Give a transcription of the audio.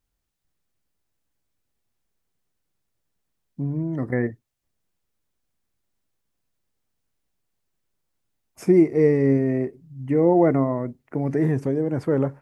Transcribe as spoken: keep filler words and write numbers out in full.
Mm, ok. Sí, eh, yo, bueno, como te dije, soy de Venezuela